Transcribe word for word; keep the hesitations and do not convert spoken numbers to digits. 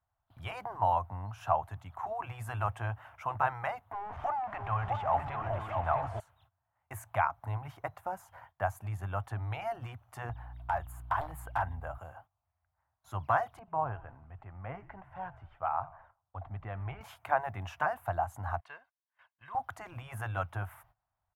Jeden Morgen schaute die Kuh Lieselotte schon beim Melken ungeduldig auf den Hof hinaus. Es gab nämlich etwas, das Lieselotte mehr liebte als alles andere. Sobald die Bäuerin mit dem Melken fertig war und mit der Milchkanne den Stall verlassen hatte, lugte Lieselotte